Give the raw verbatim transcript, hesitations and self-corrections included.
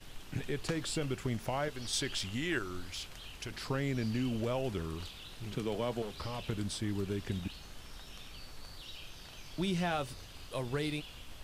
It takes them between five and six years to train a new welder to the level of competency where they can be. We have a rating